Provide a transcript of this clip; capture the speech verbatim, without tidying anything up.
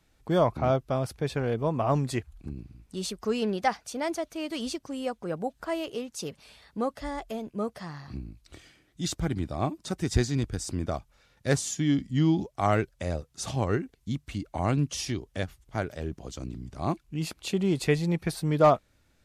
고요. 가을방학 스페셜 앨범 마음집. 음. 이십구 위입니다. 지난 차트에도 이십구 위였고요. 모카의 일 집 모카 앤 모카. 음. 이십팔 위입니다. 차트에 재진입했습니다. 에스 유 알 엘 설 이피 Aren't You 에프 팔 엘 버전입니다. 이십칠 위 재진입했습니다.